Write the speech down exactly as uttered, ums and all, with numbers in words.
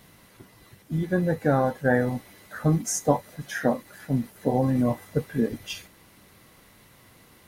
Even the guardrail couldn't stop the truck from falling off the bridge.